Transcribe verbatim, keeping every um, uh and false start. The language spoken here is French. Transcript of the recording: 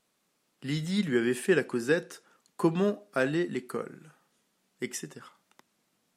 Lydie lui avait fait la causette, comment allait l'école, et cætera.